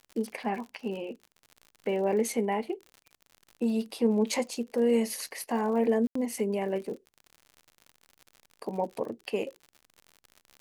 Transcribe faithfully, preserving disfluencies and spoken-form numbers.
Y claro que veo al escenario y que un muchachito de esos que estaba bailando me señala yo, como por qué.